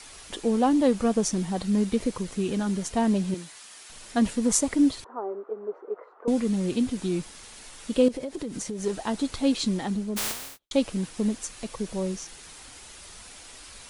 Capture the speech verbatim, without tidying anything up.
But Orlando Brotherson had no difficulty in understanding him, and for the second time in this extraordinary interview he gave evidences of agitation and of a mind shaken from its equipoise.